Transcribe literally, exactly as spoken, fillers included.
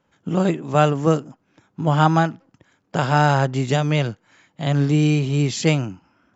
Lloyd Valberg, Mohamed Taha Haji Jamil and Lee Hee Seng